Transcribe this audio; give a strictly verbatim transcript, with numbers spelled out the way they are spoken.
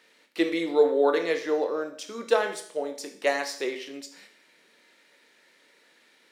can be rewarding as you'll earn two times points at gas stations